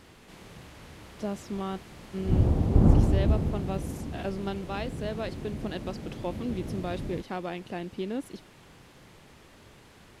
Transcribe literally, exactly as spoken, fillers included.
dass man sich selber von was also, man weiß selber, ich bin von etwas betroffen, wie zum Beispiel, ich habe einen kleinen Penis. Ich